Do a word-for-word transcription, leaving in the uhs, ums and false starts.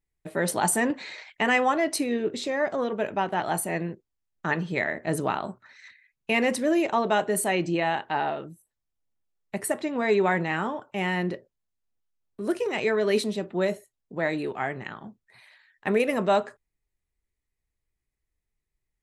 first lesson. And I wanted to share a little bit about that lesson on here as well. And it's really all about this idea of accepting where you are now and looking at your relationship with where you are now. I'm reading a book